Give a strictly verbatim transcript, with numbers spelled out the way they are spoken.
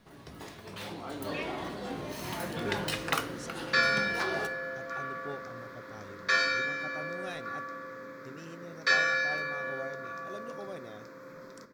At ano po ang mapapayo? Yun ang katanungan. At hinihingi na tayo ng payo mga kawarna. Alam niyo kawarna,